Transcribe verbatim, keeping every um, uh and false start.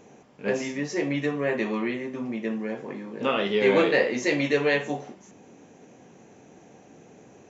and if you say medium rare they will really do medium rare for you. Not like here, even right? that you say medium rare full